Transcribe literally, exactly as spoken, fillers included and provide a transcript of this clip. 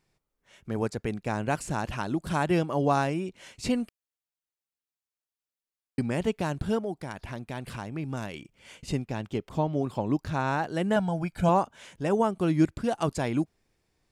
ไม่ว่าจะเป็นการรักษาฐานลูกค้าเดิมเอาไว้เช่นหรือแม้แต่การเพิ่มโอกาสทางการขายใหม่ๆเช่นการเก็บข้อมูลของลูกค้าและนำมาวิเคราะห์และวางกลยุทธ์เพื่อเอาใจลูก